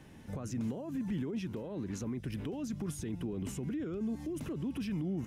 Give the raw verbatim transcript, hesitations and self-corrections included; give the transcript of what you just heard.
Quase nove bilhões de dólares, aumento de doze por cento ano sobre ano, os produtos de nuvem.